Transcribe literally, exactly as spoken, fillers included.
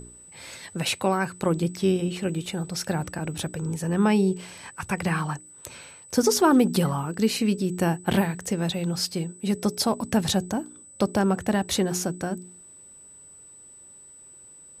Ve školách pro děti, jejich rodiče na to zkrátka dobře peníze nemají a tak dále. Co to s vámi dělá, když vidíte reakci veřejnosti? Že to, co otevřete, to téma, které přinesete,